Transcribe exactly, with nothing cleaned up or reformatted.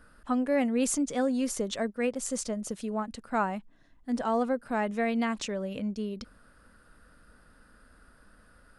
Hunger and recent ill usage are great assistants if you want to cry, and Oliver cried very naturally indeed.